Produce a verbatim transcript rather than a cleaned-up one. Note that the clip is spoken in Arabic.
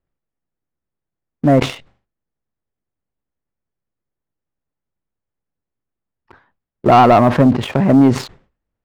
ماشي. لا لا، ما فهمتش، فهمني.